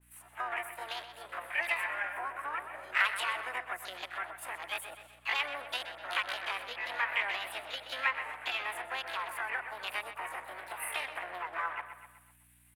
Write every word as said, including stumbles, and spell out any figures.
posible corrupción. Es decir, realmente Caquetá es víctima, Florencia es víctima, pero no se puede quedar solo en esa situación, tiene que hacer terminar la obra.